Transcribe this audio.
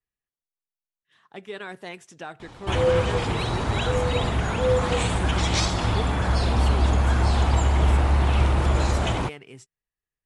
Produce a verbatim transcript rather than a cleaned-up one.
Again, our thanks to Doctor Corey. Again, is